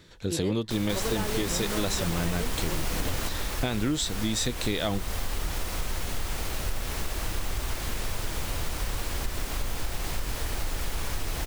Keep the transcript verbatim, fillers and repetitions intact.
el segundo trimestre empiece la semana que viene. Andrews dice que aunque